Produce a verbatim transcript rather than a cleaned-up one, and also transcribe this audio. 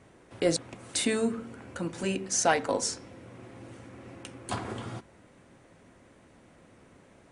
is two complete cycles.